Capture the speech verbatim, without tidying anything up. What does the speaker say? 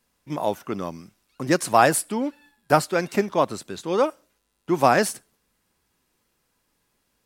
aufgenommen. Und jetzt weißt du, dass du ein Kind Gottes bist, oder? Du weißt,